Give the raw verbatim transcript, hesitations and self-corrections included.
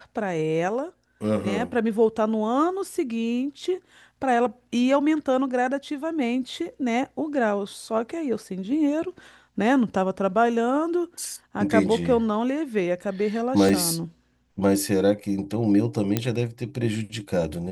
para ela, né, Aham. para me voltar no ano seguinte, para ela ir aumentando gradativamente, né, o grau. Só que aí eu sem dinheiro, né, não estava trabalhando, acabou que eu Entendi. não levei, acabei Mas, relaxando. mas será que então o meu também já deve ter prejudicado, né?